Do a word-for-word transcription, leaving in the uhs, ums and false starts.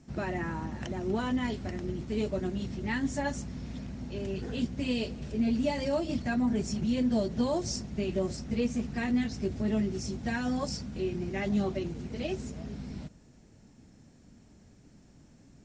para la aduana y para el Ministerio de Economía y Finanzas. Eh, este, en el día de hoy estamos recibiendo dos de los tres escáneres que fueron licitados en el año veintitrés.